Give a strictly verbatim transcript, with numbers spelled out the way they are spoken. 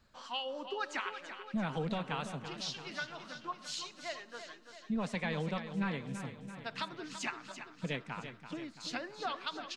好多假神，因為好多假神。這個世界上有很多欺騙人的神。呢個世界有好多呃人嘅神，但他們都是假的，佢哋係假嘅。所以神要他們